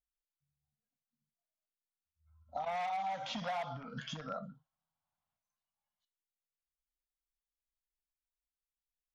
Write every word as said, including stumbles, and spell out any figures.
Ah, que irado, que irado.